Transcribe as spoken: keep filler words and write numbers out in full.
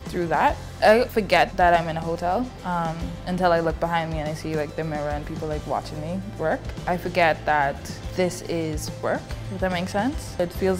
through that. I forget that I'm in a hotel um, until I look behind me and I see like the mirror and people like watching me work. I forget that this is work, if that makes sense. It feels